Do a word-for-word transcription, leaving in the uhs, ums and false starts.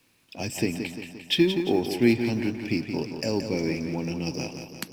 I think two or three hundred people elbowing one another.